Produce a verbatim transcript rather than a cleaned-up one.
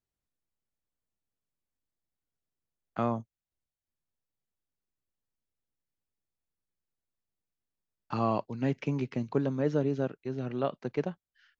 آه. اه، والنايت كينج كان كل ما يظهر يظهر يظهر لقطة كده،